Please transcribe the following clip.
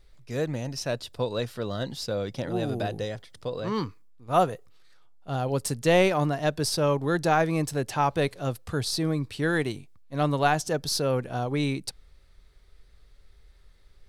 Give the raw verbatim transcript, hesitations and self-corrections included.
Good, man. Just had Chipotle for lunch, so you can't really Ooh. have a bad day after Chipotle. Mm, love it. Uh, well, today on the episode, we're diving into the topic of pursuing purity. And on the last episode, uh, we... T-